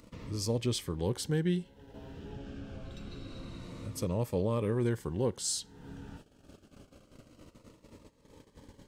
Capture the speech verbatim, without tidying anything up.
This is all just for looks, maybe? That's an awful lot over there for looks.